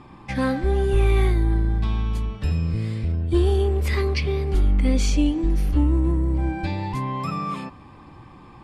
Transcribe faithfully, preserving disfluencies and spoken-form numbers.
长夜隐藏着你的幸福。